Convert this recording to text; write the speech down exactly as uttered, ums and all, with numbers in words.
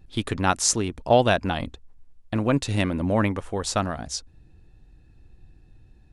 he could not sleep all that night, and went to him in the morning before sunrise.